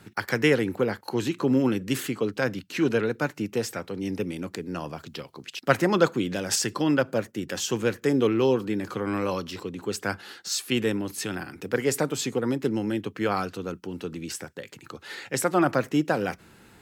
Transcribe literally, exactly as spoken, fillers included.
a cadere in quella così comune difficoltà di chiudere le partite è stato niente meno che Novak Djokovic. Partiamo da qui, dalla seconda partita, sovvertendo l'ordine cronologico di questa sfida emozionante, perché è stato sicuramente il momento più alto dal punto di vista tecnico. È stata una partita, la